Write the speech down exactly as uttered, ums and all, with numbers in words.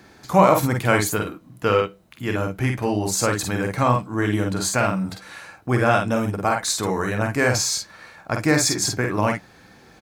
quite often the case that the you know people will say to me they can't really understand without knowing the backstory, and I guess I guess it's a bit like